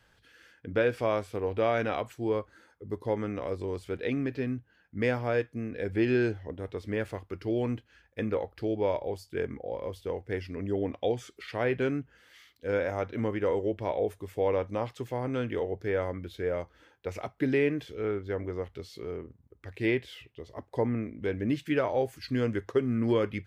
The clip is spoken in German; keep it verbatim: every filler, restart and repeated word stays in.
In Belfast hat auch da eine Abfuhr bekommen. Also es wird eng mit den Mehrheiten. Er will, und hat das mehrfach betont, Ende Oktober aus, dem, aus der Europäischen Union ausscheiden. Er hat immer wieder Europa aufgefordert, nachzuverhandeln. Die Europäer haben bisher das abgelehnt. Sie haben gesagt, das Paket, das Abkommen werden wir nicht wieder aufschnüren. Wir können nur die